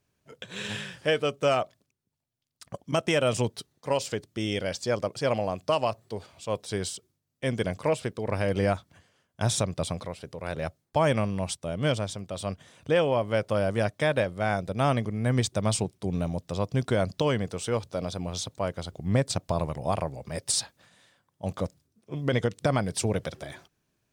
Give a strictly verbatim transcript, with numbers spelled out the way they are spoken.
Hei tota, mä tiedän sut CrossFit-piireistä, sieltä, siellä me ollaan tavattu. Sä oot siis entinen CrossFit-urheilija, S M-tason CrossFit-urheilija, painonnostaja, myös S M-tason leuanveto ja vielä kädenvääntö. Nämä on niin kuin ne, mistä mä sut tunnen, mutta sä oot nykyään toimitusjohtajana semmoisessa paikassa kuin Metsäpalvelu Arvometsä. Onko, menikö tämä nyt suurin piirtein?